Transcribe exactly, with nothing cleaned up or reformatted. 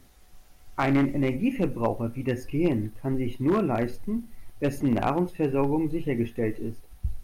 Einen Energieverbraucher wie das Gehirn kann sich nur leisten, wessen Nahrungsversorgung sichergestellt ist.